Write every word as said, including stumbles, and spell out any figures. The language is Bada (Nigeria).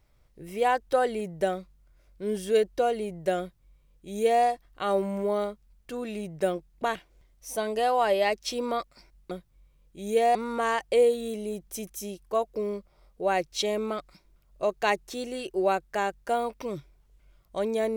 Viatɔlidan, nzuetɔlidan, yɛ amuatɔlidankpa, sangɛwayacima, yɛ nmaeyilititi kɔ́kun wacɛma, ɔkatili wakakanku, ɔnyani